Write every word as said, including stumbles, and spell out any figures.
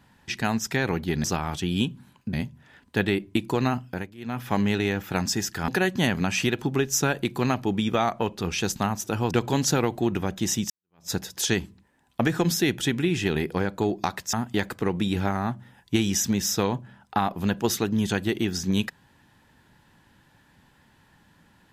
františkánské rodiny září, tedy ikona Regina Familiae Franciscana. Konkrétně v naší republice ikona pobývá od šestnáctého do konce roku dva tisíce dvacet tři. Abychom si přiblížili, o jakou akci, jak probíhá, její smysl a v neposlední řadě i vznik,